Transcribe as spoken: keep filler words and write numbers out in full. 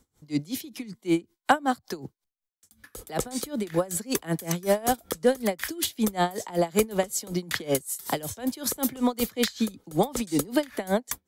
De difficulté, un marteau. La peinture des boiseries intérieures donne la touche finale à la rénovation d'une pièce. Alors peinture simplement défraîchie ou envie de nouvelles teintes,